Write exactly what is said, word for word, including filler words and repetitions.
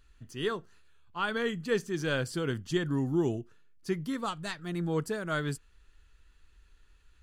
Deal. I mean, just as a sort of general rule, to give up that many more turnovers